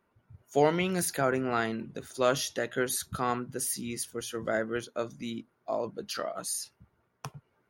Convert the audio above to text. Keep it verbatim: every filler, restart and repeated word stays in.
Forming a scouting line, the flush-deckers combed the seas for survivors of the albatross.